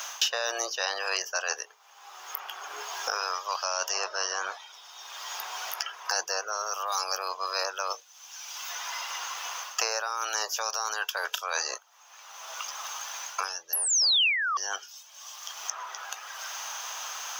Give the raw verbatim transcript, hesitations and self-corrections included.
ਸ਼ਾਇਦ ਨਹੀਂ ਚੇਂਜ ਹੋਈ ਸਰ ਇਹਦੀ। ਵਿਖਾ ਦਈਏ ਭਾਈਜਾਨ, ਇਹ ਦੇ ਲਓ ਰੰਗ ਰੂਪ ਵੇਖ ਲਓ। तेरह ने चौदह ने ट्रैक्टर है जी, मैं देख सकते भाईजान।